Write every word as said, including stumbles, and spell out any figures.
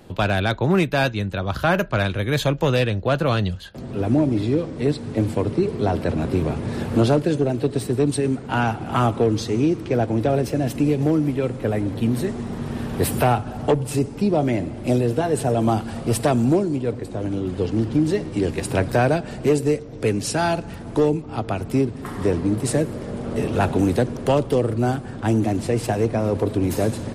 para la comunitat i en treballar para el regreso al poder en quatre anys. La meva missió és enfortir l'alternativa. Nosaltres durant tot aquest temps hem aconseguit que la Comunitat Valenciana estigui molt millor que l'any quinze, està objectivament en les dades a la mà, està molt millor que estava en el dos mil quinze, i el que es tracta ara és de pensar com a partir del vint-i-set la comunitat pot tornar a enganxar aquesta dècada d'oportunitats.